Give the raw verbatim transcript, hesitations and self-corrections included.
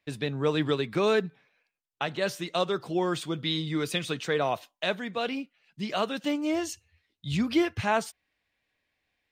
has been really, really good. I guess the other course would be you essentially trade off everybody. The other thing is you get past